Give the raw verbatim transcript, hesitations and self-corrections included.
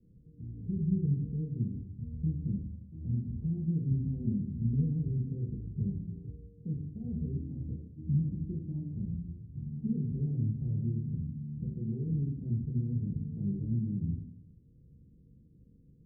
Could you improve teaching in a positive environment may have imperfect form? So celebrate effort, not just outcomes. He was born Paul Houston, but the world would come to know him by one name.